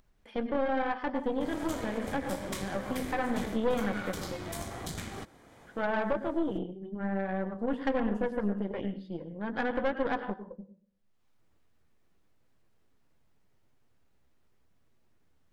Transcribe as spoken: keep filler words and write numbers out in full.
تحب حد تاني غيرها للأسف، أو في حاجة من الخيانة بتحصل، فده طبيعي، ما ما فيهوش حاجة من المسلسل ما تقلقيش يعني، أنا أنا تابعته لآخره.